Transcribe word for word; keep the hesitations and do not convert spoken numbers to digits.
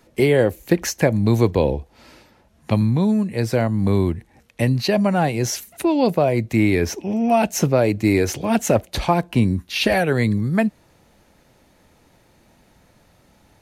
Air, fixed and movable. The moon is our mood. And Gemini is full of ideas, lots of ideas, lots of talking, chattering, mental.